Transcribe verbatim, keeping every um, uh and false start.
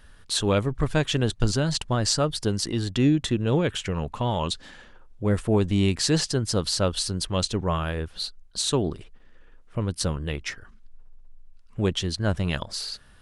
Soever perfection is possessed by substance is due to no external cause, wherefore the existence of substance must arise solely from its own nature, which is nothing else.